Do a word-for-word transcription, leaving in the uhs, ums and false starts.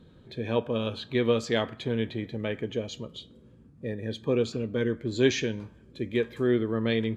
to help us, give us the opportunity to make adjustments, and has put us in a better position to get through the remaining